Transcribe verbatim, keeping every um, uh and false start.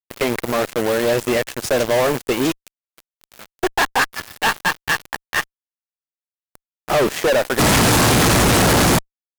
King commercial where he has the extra set of arms to eat. Oh shit, I forgot.